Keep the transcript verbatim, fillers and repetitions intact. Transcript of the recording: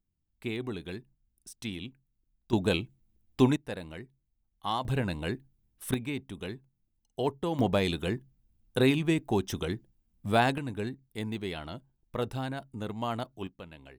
കേബിളുകൾ, steel, തുകൽ, തുണിത്തരങ്ങൾ, ആഭരണങ്ങൾ, ഫ്രിഗേറ്റുകൾ, ഓട്ടോമൊബൈലുകൾ, റെയിൽവേ കോച്ചുകൾ, വാഗണുകൾ എന്നിവയാണ് പ്രധാന നിർമ്മാണ ഉൽപ്പന്നങ്ങൾ.